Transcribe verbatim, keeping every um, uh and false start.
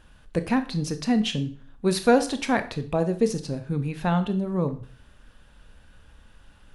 The captain's attention was first attracted by the visitor whom he found in the room.